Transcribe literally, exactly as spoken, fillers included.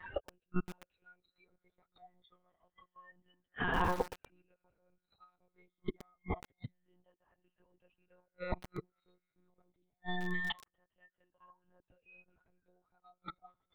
Viele